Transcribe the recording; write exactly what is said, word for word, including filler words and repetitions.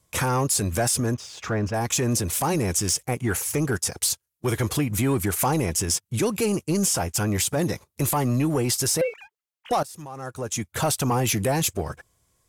Accounts, investments, transactions, and finances at your fingertips. With a complete view of your finances, you'll gain insights on your spending and find new ways to save. Plus, Monarch lets you customize your dashboard.